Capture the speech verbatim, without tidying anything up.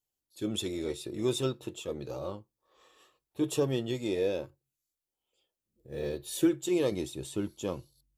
점 세 개가 있어요. 이것을 터치합니다. 터치하면 여기에 에, 설정이라는 게 있어요. 설정.